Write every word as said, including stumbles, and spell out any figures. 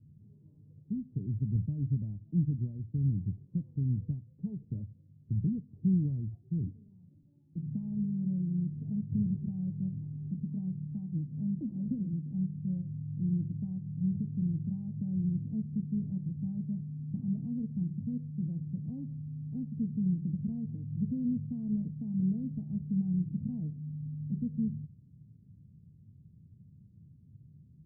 He says the debate about integration and accepting Dutch culture should be a two-way street. De samenleving moet ons kunnen begrijpen. Het gebruik staat met ons. Je moet ons, je moet de taal heel goed kunnen praten. Je moet onze cultuur ook begrijpen. Maar aan de andere kant vergeet ze dat ze ook onze cultuur moeten begrijpen. We kunnen niet samen, samen leven als je mij niet begrijpt. Het is niet